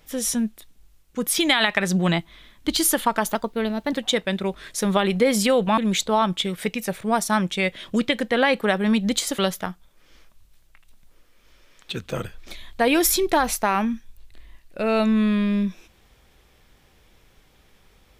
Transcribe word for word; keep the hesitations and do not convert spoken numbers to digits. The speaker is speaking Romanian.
sunt puține alea care sunt bune. De ce să fac asta copilului meu? Pentru ce? Pentru să-mi validez eu, mă, mișto am, ce fetiță frumoasă am, ce uite câte like-uri a primit. De ce să fac asta? Ce tare. Dar eu simt asta um,